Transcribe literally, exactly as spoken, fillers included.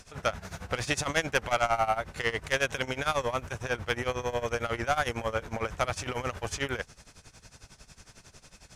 precisamente para que quede terminado antes del periodo de Navidad y molestar así lo menos posible